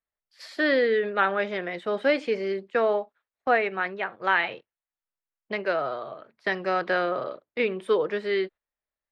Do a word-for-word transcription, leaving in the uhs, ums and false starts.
是蛮危险没错，所以其实就会蛮仰赖那个整个的运作，就是